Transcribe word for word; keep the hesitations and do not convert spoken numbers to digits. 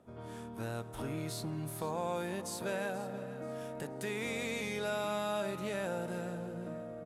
Hvad er prisen for et sværd, der deler et hjerte?